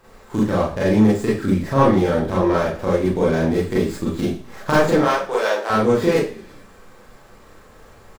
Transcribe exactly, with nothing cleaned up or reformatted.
کوتاه‌تری مثل توییت ها میان تا متن‌های بلند فیسبوکی. هرچه متن بلندتر باشه